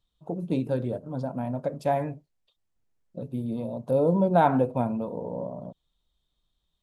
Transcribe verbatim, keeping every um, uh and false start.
cũng tùy thời điểm mà dạo này nó cạnh tranh. Bởi vì tớ mới làm được khoảng độ